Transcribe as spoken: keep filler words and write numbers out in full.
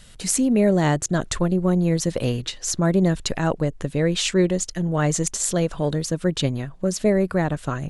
You see, mere lads not twenty-one years of age, smart enough to outwit the very shrewdest and wisest slaveholders of Virginia, was very gratifying.